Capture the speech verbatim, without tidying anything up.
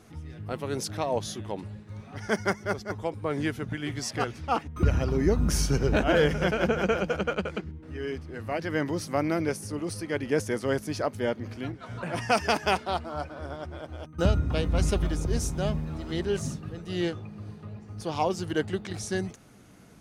einfach ins Chaos zu kommen. Das bekommt man hier für billiges Geld. Ja, hallo Jungs. Hi. Je weiter wir im Bus wandern, desto lustiger die Gäste. Er soll jetzt nicht abwertend klingen. Ne, weil, weißt du, wie das ist, ne? Die Mädels, wenn die zu Hause wieder glücklich sind,